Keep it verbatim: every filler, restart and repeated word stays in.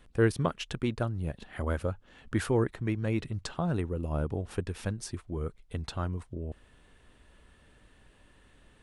There is much to be done yet, however, before it can be made entirely reliable for defensive work in time of war.